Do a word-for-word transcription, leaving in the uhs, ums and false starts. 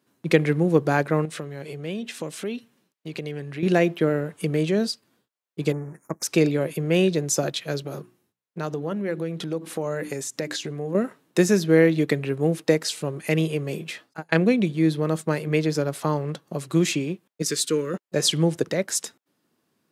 You can remove a background from your image for free. You can even relight your images. You can upscale your image and such as well. Now the one we are going to look for is text remover. This is where you can remove text from any image. I'm going to use one of my images that I found of Gucci. It's a store. Let's remove the text.